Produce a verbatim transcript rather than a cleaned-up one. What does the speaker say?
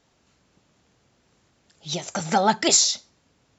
я сказала кыш